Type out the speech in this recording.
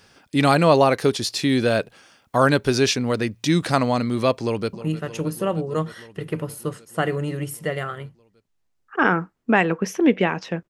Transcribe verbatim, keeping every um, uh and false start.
You know, I know a lot of coaches too that are in a position where they do kind of want to move up a little bit. Quindi faccio questo lavoro perché posso f- stare con i turisti italiani. Ah, bello, questo mi piace.